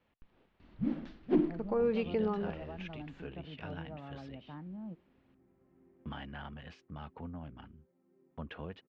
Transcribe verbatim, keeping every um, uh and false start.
Jeder Teil steht völlig allein für sich. Mein Name ist Marco Neumann und heute